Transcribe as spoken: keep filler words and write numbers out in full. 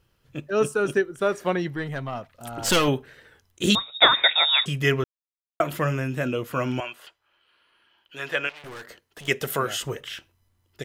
It was so stupid. So that's funny you bring him up. Uh, so he he did was out for Nintendo for a month, Nintendo Network, to get the first yeah. Switch.